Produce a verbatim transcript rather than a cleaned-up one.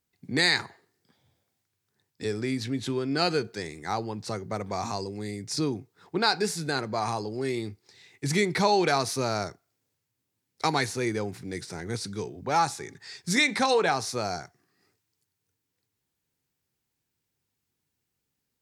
Now, it leads me to another thing I want to talk about about Halloween too. Well, not this is not about Halloween. It's getting cold outside. I might say that one for next time. That's a good one, but I'll say it. It's getting cold outside.